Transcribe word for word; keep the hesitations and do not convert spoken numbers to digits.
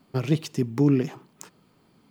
En riktig bully.